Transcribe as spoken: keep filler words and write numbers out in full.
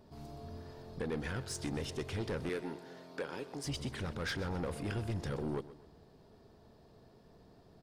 Wenn im Herbst die Nächte kälter werden, bereiten sich die Klapperschlangen auf ihre Winterruhe.